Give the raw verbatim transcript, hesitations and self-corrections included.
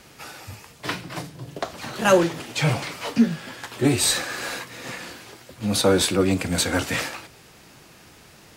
Raúl. Charo. Grace. No sabes lo bien que me hace verte.